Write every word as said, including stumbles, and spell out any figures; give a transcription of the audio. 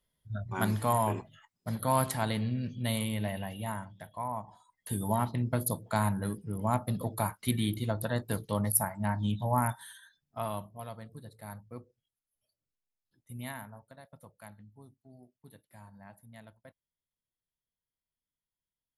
มันก็มันก็ชาเลนจ์ในหลายๆอย่างแต่ก็ถือว่าเป็นประสบการณ์หรือหรือว่าเป็นโอกาสที่ดีที่เราจะได้เติบโตในสายงานนี้เพราะว่าเอ่อพอเราเป็นผู้จัดการปุ๊บทีเนี้ยเราก็ได้ประสบการณ์เป็นผู้ผู้ผู้จัดการแล้วทีเนี้ยเราก็ไป